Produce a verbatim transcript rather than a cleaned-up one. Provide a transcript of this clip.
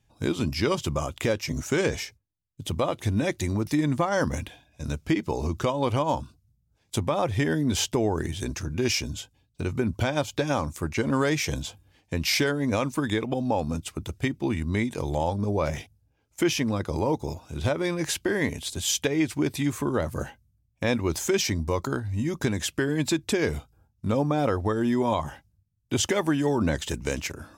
isn't just about catching fish. It's about connecting with the environment and the people who call it home. It's about hearing the stories and traditions that have been passed down for generations and sharing unforgettable moments with the people you meet along the way. Fishing like a local is having an experience that stays with you forever. And with Fishing Booker, you can experience it too, no matter where you are. Discover your next adventure